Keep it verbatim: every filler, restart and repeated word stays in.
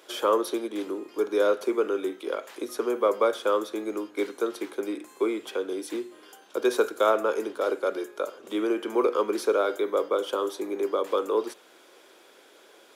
ਸ਼ਾਮ ਸਿੰਘ ਜੀ ਨੂੰ ਵਿਦਿਆਰਥੀ ਬਣਨ ਲਈ ਕਿਹਾ। ਇਸ ਸਮੇਂ ਬਾਬਾ ਸ਼ਾਮ ਸਿੰਘ ਨੂੰ ਕੀਰਤਨ ਸਿੱਖਣ ਦੀ ਕੋਈ ਇੱਛਾ ਨਹੀਂ ਸੀ ਅਤੇ ਸਤਿਕਾਰ ਨਾਲ ਇਨਕਾਰ ਕਰ ਦਿੱਤਾ। ਜੀਵਨ ਵਿੱਚ ਮੁੜ ਅੰਮ੍ਰਿਤਸਰ ਆ ਕੇ ਬਾਬਾ ਸ਼ਾਮ ਸਿੰਘ ਨੇ ਬਾਬਾ ਨੌਧ